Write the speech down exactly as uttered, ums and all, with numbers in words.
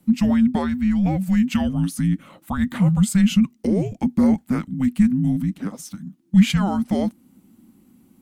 joined by the lovely Joe Rusi for a conversation all about that wicked movie casting. We share our thoughts